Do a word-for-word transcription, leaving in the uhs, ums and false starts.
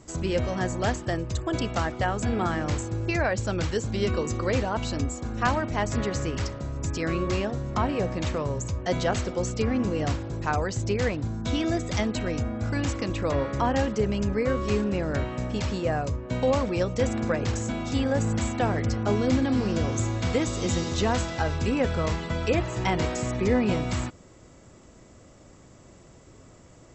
This vehicle has less than twenty-five thousand miles. Here are some of this vehicle's great options: power passenger seat, steering wheel audio controls, adjustable steering wheel, power steering, keyless entry, cruise control, auto dimming rear view mirror, P P O, four-wheel disc brakes, keyless start, aluminum wheels. This isn't just a vehicle, it's an experience.